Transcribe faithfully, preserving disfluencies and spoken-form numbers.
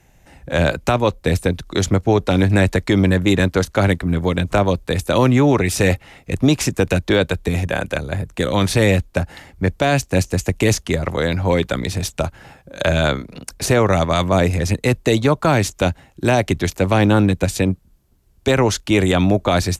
tavoitteista, jos me puhutaan nyt näitä kymmenen, viisitoista, kaksikymmentä vuoden tavoitteista, on juuri se, että miksi tätä työtä tehdään tällä hetkellä, on se, että me päästäisiin tästä keskiarvojen hoitamisesta ää, seuraavaan vaiheeseen, ettei jokaista lääkitystä vain anneta sen peruskirjan mukaisesti